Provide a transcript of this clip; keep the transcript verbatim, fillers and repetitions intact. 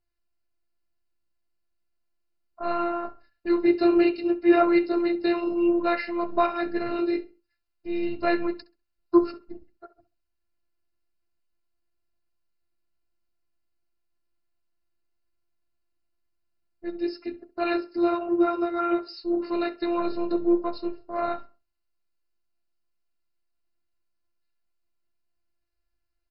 Ah, eu vi também que no Piauí também tem um lugar chamado Barra Grande e vai muito. Eu disse que parece que lá é um lugar na galera surfa, né? Que tem uma onda boa pra surfar.